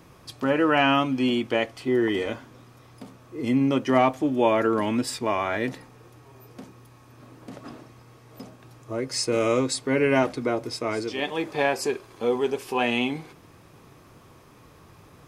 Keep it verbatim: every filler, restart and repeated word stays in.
Spread around the bacteria in the drop of water on the slide, like so. Spread it out to about the size of it. Gently pass it over the flame.